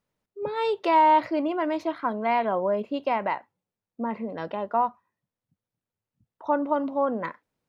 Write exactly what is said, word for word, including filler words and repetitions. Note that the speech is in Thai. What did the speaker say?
ไม่แก คือนี่มันไม่ใช่ครั้งแรกแล้วเว้ย ที่แกแบบมาถึงแล้วแกก็ พ่น ๆ ๆ น่ะ